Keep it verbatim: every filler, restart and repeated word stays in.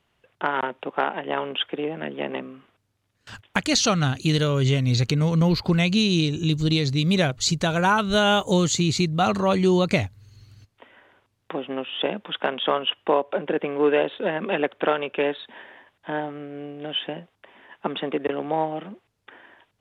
a tocar allà on ens criden, allà anem. A què sona Hidrogenis? A qui no, no us conegui li podries dir, mira, si t'agrada o si, si et va el rotllo, a què? Pues no sé, pues cançons pop entretingudes, eh, electròniques, eh, no sé, amb sentit de l'humor,